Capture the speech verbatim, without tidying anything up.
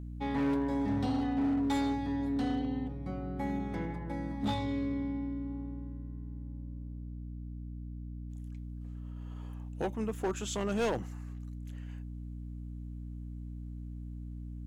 Welcome to Fortress on a Hill.